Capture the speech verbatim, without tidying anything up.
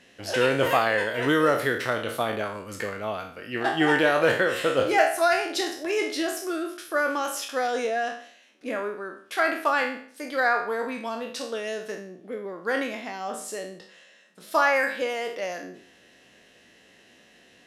during the fire, and we were up here trying to find out what was going on, but you were you were down there for the... Yeah, so I had just, we had just moved from Australia. You know, we were trying to find, figure out where we wanted to live, and we were renting a house, and the fire hit, and